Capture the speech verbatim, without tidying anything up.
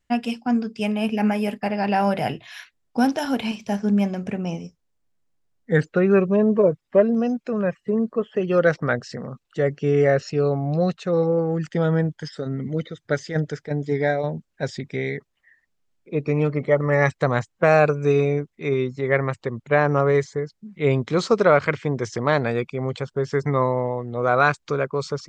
que es cuando tienes la mayor carga laboral. ¿Cuántas horas estás durmiendo en promedio? Estoy durmiendo actualmente unas cinco o seis horas máximo, ya que ha sido mucho últimamente, son muchos pacientes que han llegado, así que he tenido que quedarme hasta más tarde, eh, llegar más temprano a veces, e incluso trabajar fin de semana, ya que muchas veces no, no da abasto la cosa,